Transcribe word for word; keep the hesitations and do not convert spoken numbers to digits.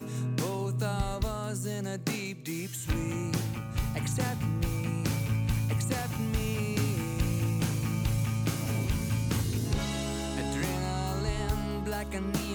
Both of us in a deep, deep sleep. Except me, except me. Adrenaline, black and